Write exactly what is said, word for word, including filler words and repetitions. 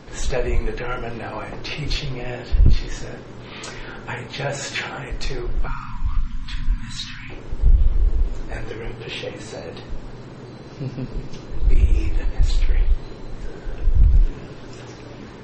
studying the Dharma, now I'm teaching it. And she said, I just tried to bow to the mystery. And the Rinpoche said, be the mystery.